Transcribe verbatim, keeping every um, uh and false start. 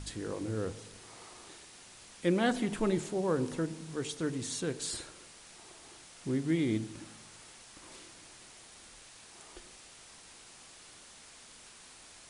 here on earth. In Matthew twenty-four and thirty, verse thirty-six, we read,